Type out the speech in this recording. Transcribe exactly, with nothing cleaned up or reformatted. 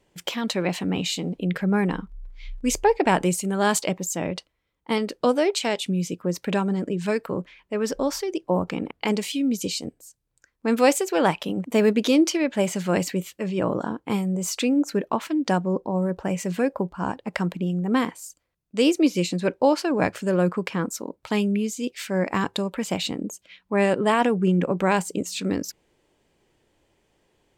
of Counter-Reformation in Cremona. We spoke about this in the last episode, and although church music was predominantly vocal, there was also the organ and a few musicians. When voices were lacking, they would begin to replace a voice with a viola, and the strings would often double or replace a vocal part accompanying the Mass. These musicians would also work for the local council, playing music for outdoor processions, where louder wind or brass instruments